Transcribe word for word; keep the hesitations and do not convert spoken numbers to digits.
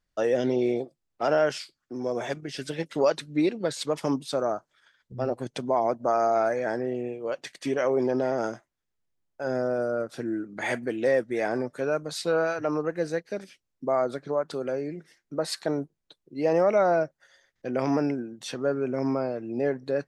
يعني انا ش... ما بحبش اذاكر وقت كبير، بس بفهم بسرعه. انا كنت بقعد بقى يعني وقت كتير قوي ان انا آه في ال... بحب اللعب يعني وكده. بس آه لما باجي اذاكر بذاكر وقت قليل. بس كان يعني ولا اللي هم الشباب اللي هم النيردات